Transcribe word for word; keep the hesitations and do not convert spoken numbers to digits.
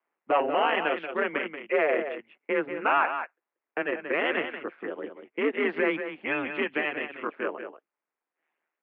The line of scrimmage edge is not an advantage for Philly. It is a huge advantage for Philly.